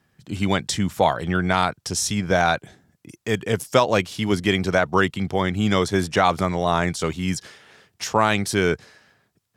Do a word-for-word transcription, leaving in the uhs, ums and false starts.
he went too far, and you're not to see that. It, it felt like he was getting to that breaking point. He knows his job's on the line, so he's trying to